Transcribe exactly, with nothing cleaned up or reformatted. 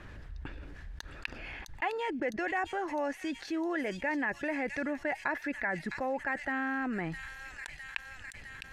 Enye gbedoɖaƒexɔ si tsiwo le Ghana kple ʋetoɖoƒe Afrika dukɔwo katã me.